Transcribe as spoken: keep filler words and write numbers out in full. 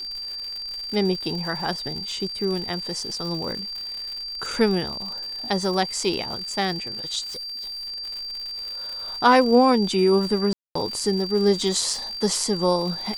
Mimicking her husband, she threw an emphasis on the word criminal, as Alexei Alexandrovich did. I warned you of the results in the religious, the civil,